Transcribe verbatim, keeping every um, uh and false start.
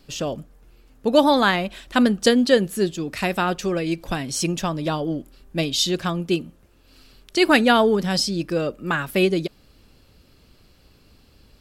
受。不过后来他们真正自主开发出了一款新创的药物美施康定。这款药物它是一个吗啡的药